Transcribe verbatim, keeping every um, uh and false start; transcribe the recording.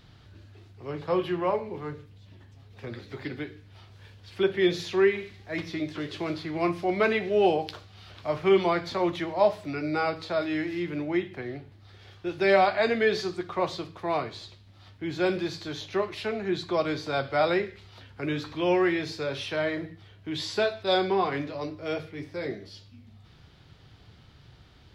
Have I told you wrong? Have I tend to looking a bit. Philippians three, eighteen through twenty-one. For many walk, of whom I told you often, and now tell you even weeping, that they are enemies of the cross of Christ, whose end is destruction, whose God is their belly, and whose glory is their shame, who set their mind on earthly things.